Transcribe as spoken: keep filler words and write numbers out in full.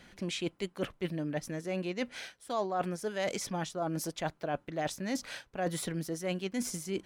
yetmiş yeddi qırx bir nömrəsinə zəng edib suallarınızı və ismarışlarınızı çatdıra bilərsiniz. Prodüserimizə zəng edin, sizi